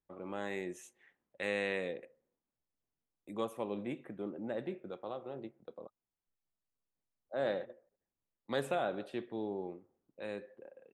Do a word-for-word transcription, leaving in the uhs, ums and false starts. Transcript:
mas é, igual você falou, líquido, né? É líquido a palavra? Não é líquido a palavra. É, mas sabe, tipo, é,